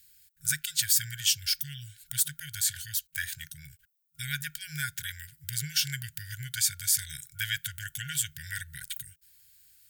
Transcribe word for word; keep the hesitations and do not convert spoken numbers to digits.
Закінчив семирічну школу, поступив до сільхозтехнікуму, але диплом не отримав, бо змушений був повернутися до села, де від туберкульозу помер батько.